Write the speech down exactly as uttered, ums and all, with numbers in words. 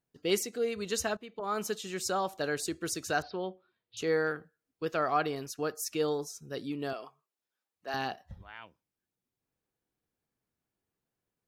Basically, we just have people on such as yourself that are super successful, share with our audience what skills that you know that. Wow.